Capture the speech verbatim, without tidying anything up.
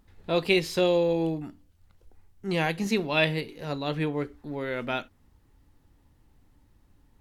Okay, so yeah, I can see why a lot of people were were about